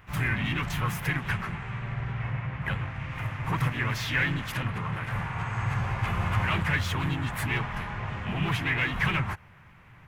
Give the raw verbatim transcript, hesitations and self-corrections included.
とより命は捨てる覚悟。だがこたびは試合に来たのではない。蘭海上人に詰め寄って桃姫がいかなく